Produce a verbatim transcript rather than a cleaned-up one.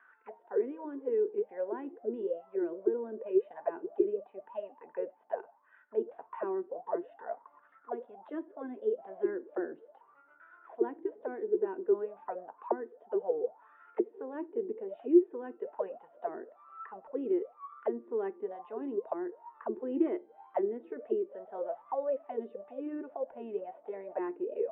It's for anyone who, if you're like me, you're a little impatient about getting to paint the good stuff, make the powerful brush strokes, like you just want to eat dessert first. Selective start is about going from the parts to the whole. It's selected because you select a point to start, complete it, then select an adjoining part, complete it, and this repeats until the fully finished, beautiful painting is staring back at you.